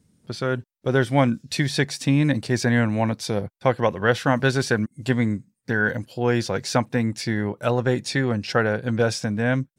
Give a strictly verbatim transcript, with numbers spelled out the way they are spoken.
episode. But there's one, two sixteen, in case anyone wanted to talk about the restaurant business and giving their employees like something to elevate to and try to invest in them.